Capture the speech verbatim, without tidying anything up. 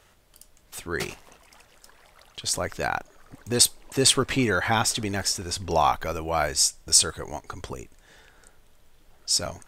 three. Just like that. This, this repeater has to be next to this block, otherwise the circuit won't complete. So